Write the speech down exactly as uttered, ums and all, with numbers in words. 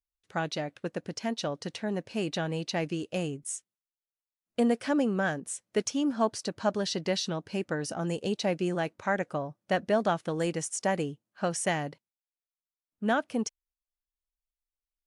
project with the potential to turn the page on H I V AIDS. In the coming months, the team hopes to publish additional papers on the H I V-like particle that build off the latest study, Ho said. Not content